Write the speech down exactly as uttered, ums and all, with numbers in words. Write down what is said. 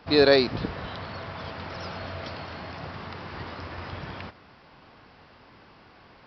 direita.